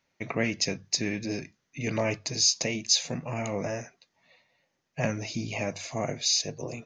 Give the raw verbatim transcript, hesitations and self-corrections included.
He emigrated to the United States from Ireland and he had five siblings.